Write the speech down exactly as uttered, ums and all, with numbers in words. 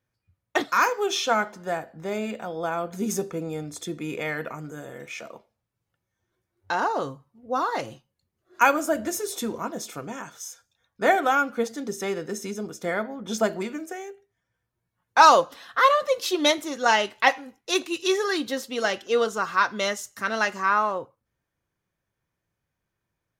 I was shocked that they allowed these opinions to be aired on their show. Oh, why? I was like, this is too honest for maths. They're allowing Kristen to say that this season was terrible, just like we've been saying? Oh, I don't think she meant it like... I, it could easily just be like, it was a hot mess, kind of like how...